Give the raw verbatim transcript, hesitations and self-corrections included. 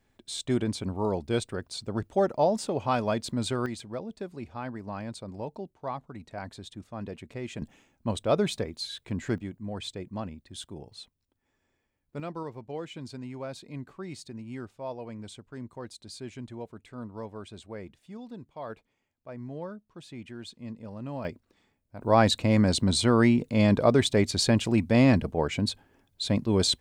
students in rural districts. The report also highlights Missouri's relatively high reliance on local property taxes to fund education. Most other states contribute more state money to schools. The number of abortions in the U S increased in the year following the Supreme Court's decision to overturn Roe v. Wade, fueled in part by more procedures in Illinois. That rise came as Missouri and other states essentially banned abortions. Saint Louis